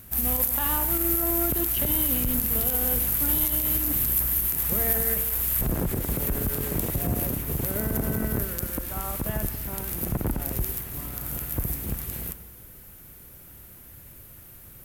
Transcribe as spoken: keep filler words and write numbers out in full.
No power or the changeless flame. Where have you heard of that sunlight?